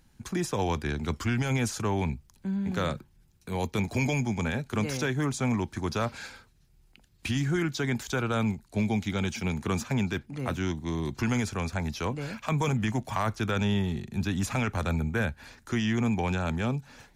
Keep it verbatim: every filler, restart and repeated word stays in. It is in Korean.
플리스 어워드예요. 그러니까 불명예스러운 음. 그러니까 어떤 공공 부분에 그런 네. 투자의 효율성을 높이고자 비효율적인 투자를 한 공공기관에 주는 그런 상인데 네. 아주 그 불명예스러운 상이죠. 네. 한 번은 미국 과학재단이 이제 이 상을 받았는데 그 이유는 뭐냐 하면